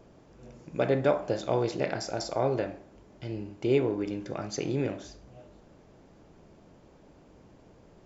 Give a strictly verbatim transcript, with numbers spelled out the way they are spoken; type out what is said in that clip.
but the doctors always let us ask all them, and they were willing to answer emails.